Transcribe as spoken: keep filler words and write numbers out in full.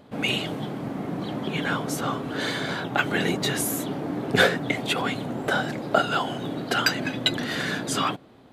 me, you know, so I'm really just enjoying the alone time. So I'm